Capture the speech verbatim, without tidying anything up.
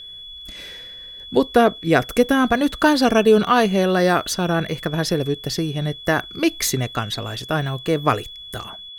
Mutta jatketaanpa nyt Kansanradion aiheella ja saadaan ehkä vähän selvyyttä siihen, että miksi ne kansalaiset aina oikein valittaa.